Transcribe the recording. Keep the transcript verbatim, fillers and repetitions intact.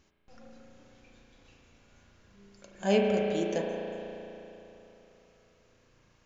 ай папито